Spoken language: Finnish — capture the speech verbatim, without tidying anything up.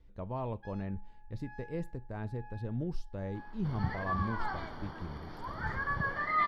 valkoinen, ja sitten estetään se, että se musta ei ihan pala mustaksi pikimustaksi.